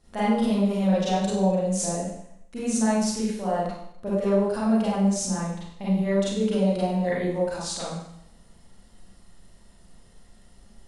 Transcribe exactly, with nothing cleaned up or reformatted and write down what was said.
Then came to him a gentlewoman and said, These nights be fled, but they will come again this night, and here to begin again their evil custom.